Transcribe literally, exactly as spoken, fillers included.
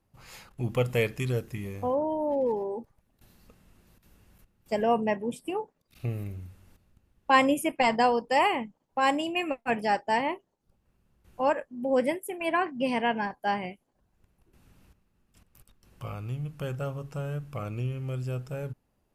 ऊपर तैरती रहती है। ओ, चलो अब मैं पूछती हूँ। हम्म। पानी से पैदा होता है, पानी में मर जाता है, और भोजन से मेरा गहरा नाता है। पानी में पैदा होता है, पानी में मर जाता है।